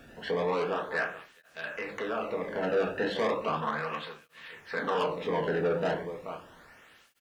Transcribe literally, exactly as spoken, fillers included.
sulla voi lähteä, ehkä välttämättä lähteä sortaamaan, jolloin se, se nolla kilopeli voi päätyä.